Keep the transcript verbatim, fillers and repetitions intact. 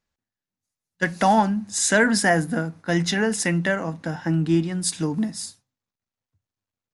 The town serves as the cultural center of the Hungarian Slovenes.